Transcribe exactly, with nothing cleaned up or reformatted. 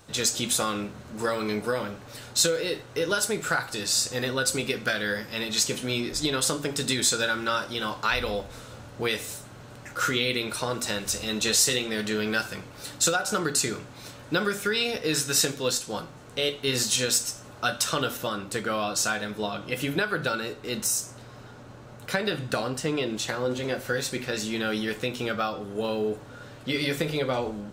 it just keeps on growing and growing. So it, it lets me practice, and it lets me get better, and it just gives me, you know, something to do so that I'm not, you know, idle with creating content and just sitting there doing nothing. So that's number two. Number three is the simplest one. It is just a ton of fun to go outside and vlog. If you've never done it, it's kind of daunting and challenging at first because, you know, you're thinking about, whoa, you're thinking about